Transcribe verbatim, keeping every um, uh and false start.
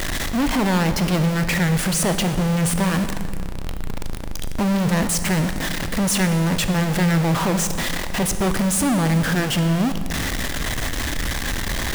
What had I to give in return for such a boon as that? Only that strength, concerning which my venerable host had spoken somewhat encouragingly.